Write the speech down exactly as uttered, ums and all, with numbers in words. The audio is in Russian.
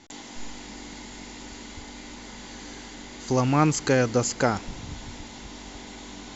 фломанская доска